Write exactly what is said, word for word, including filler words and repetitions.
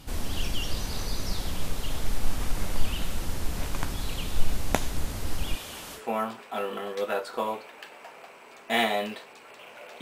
Form, I don't remember what that's called. And